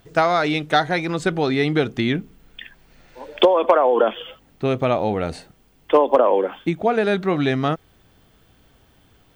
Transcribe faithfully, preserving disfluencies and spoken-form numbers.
Estaba ahí en caja que no se podía invertir. Todo es para obras. Todo es para obras. Todo para obras. ¿Y cuál era el problema?